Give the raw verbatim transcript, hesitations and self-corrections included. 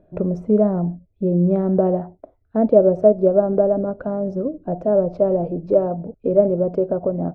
Musiraamu ye nnyambala, anti abasajja bambala makanzu ate abakyala hijaabu era ne bateekako na